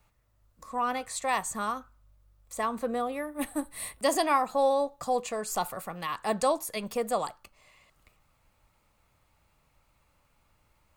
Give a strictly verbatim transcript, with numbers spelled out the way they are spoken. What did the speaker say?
Chronic stress, huh? Sound familiar? Doesn't our whole culture suffer from that? Adults and kids alike.